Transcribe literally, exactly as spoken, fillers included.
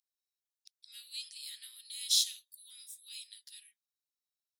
Mawingu yanaonyesha kuwa mvua inakaribia.